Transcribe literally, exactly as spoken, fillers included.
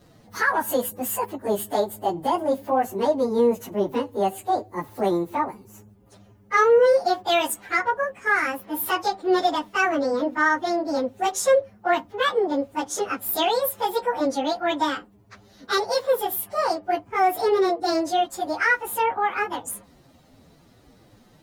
Policy specifically states that deadly force may be used to prevent the escape of fleeing felons. Only if there is probable cause the subject committed a felony involving the infliction or threatened infliction of serious physical injury or death, and if his escape would pose imminent danger to the officer or others.